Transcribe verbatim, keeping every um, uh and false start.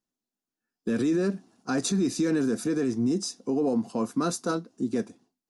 The Reader ha hecho ediciones de Friedrich Nietzsche, Hugo von Hofmannsthal y Goethe.